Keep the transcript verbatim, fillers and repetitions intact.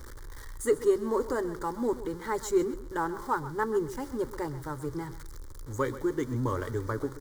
Dự kiến mỗi tuần có một đến hai chuyến đón khoảng năm nghìn khách nhập cảnh vào Việt Nam. Vậy quyết định mở lại đường bay quốc